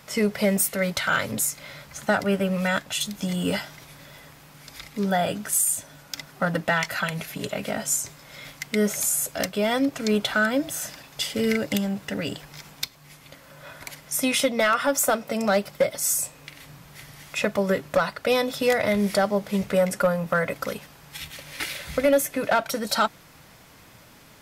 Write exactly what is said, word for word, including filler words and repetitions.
two pins three times, so that way they match the legs, or the back hind feet, I guess. This again three times, two and three. So you should now have something like this. Triple loop black band here and double pink bands going vertically. We're going to scoot up to the top.